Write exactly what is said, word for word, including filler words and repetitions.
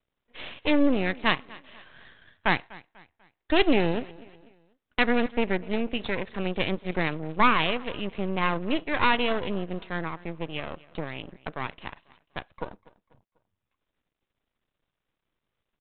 in the New York Times. All right. Good news. Everyone's favorite Zoom feature is coming to Instagram Live. You can now mute your audio and even turn off your video during a broadcast. That's cool.